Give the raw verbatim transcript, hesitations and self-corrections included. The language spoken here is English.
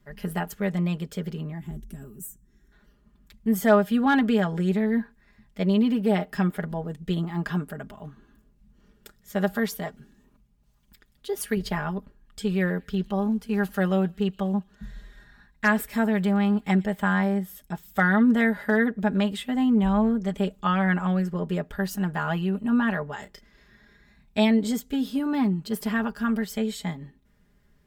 because that's where the negativity in your head goes. And so if you want to be a leader, then you need to get comfortable with being uncomfortable. So the first step, just reach out to your people, to your furloughed people. Ask how they're doing, empathize, affirm their hurt, but make sure they know that they are and always will be a person of value no matter what. And just be human, just to have a conversation.